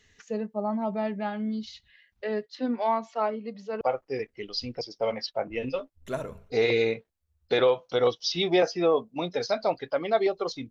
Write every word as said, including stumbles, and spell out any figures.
Polislere falan haber vermiş. Eee, tüm o an sahili bir zarar parte de que los incas se estaban expandiendo. Claro. Eh, pero, pero sí hubiera sido muy interesante, aunque también había otros